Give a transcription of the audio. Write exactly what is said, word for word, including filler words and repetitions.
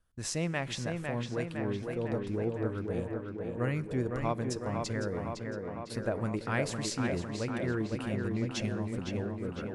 The same action that formed Lake Erie filled up the old riverbed, running through the province of Ontario, so that when the ice receded, Lake Erie became the new channel for the old river.